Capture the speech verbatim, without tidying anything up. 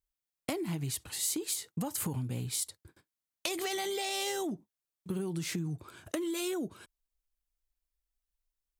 En hij wist precies wat voor een beest. Ik wil een leeuw, brulde Jules. Een leeuw!